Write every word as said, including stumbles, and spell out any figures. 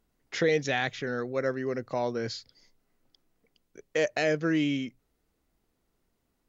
transaction or whatever you want to call this, every